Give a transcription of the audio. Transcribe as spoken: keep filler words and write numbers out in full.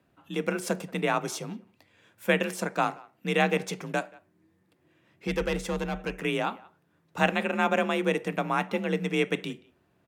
Liberal സഖ്യത്തിന്റെ ആവശ്യം federal സർക്കാർ നിരാകരിച്ചിട്ടുണ്ട്. ഹിതപരിശോധനാ പ്രക്രിയ, ഭരണഘടനാപരമായി വരുത്തേണ്ട മാറ്റങ്ങൾ എന്നിവയെപ്പറ്റി